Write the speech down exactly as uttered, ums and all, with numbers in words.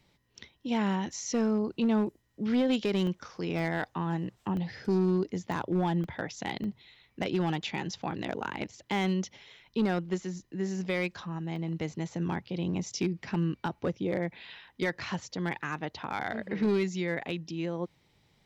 Yeah, so, you know, really getting clear on on who is that one person that you want to transform their lives. And, you know, this is this is very common in business and marketing, is to come up with your your customer avatar, mm-hmm. who is your ideal